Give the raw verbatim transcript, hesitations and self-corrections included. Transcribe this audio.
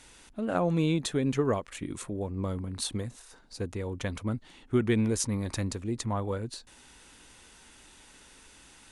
"Allow me to interrupt you for one moment, Smith," said the old gentleman, who had been listening attentively to my words.